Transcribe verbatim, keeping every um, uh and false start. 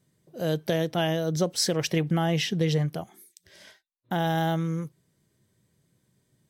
está, está a desobedecer aos tribunais desde então. Um,